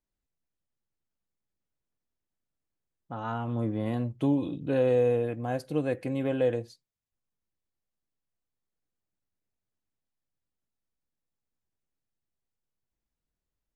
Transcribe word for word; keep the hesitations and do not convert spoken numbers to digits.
Ah, muy bien. ¿Tú, de maestro, de qué nivel eres?